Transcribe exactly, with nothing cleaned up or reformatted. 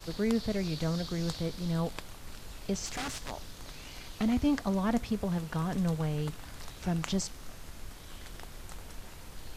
You agree with it or you don't agree with it, you know, is stressful. And I think a lot of people have gotten away from just